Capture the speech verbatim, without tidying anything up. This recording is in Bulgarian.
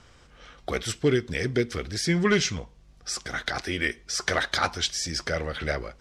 Което според нея бе твърде символично. С краката или с краката ще си изкарва хляба.